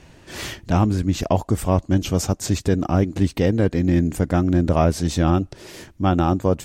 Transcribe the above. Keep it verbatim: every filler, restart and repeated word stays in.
Da haben sie mich auch gefragt, Mensch, was hat sich denn eigentlich geändert in den vergangenen dreißig Jahren? Meine Antwort